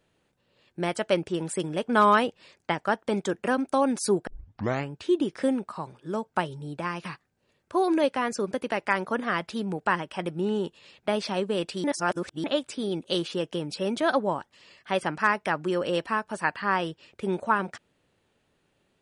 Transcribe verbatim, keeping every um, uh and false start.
แม้จะเป็นเพียงสิ่งเล็กน้อยแต่ก็เป็นจุดเริ่มต้นสู่แรงที่ดีขึ้นของโลกใบนี้ได้ค่ะผู้อำนวยการศูนย์ปฏิบัติการค้นหาทีมหมูป่า Academy ได้ใช้เวที เอที Asia Game Changer Award ให้สัมภาษณ์กับ วี โอ เอ ภาคภาษาไทยถึงความ